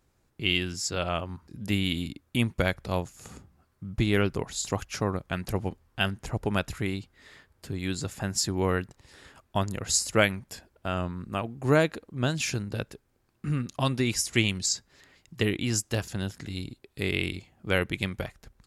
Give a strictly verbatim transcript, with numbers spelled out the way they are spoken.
is um, the impact of build or structure anthropo- anthropometry, to use a fancy word, on your strength. Um, now, Greg mentioned that on the extremes, there is definitely a very big impact.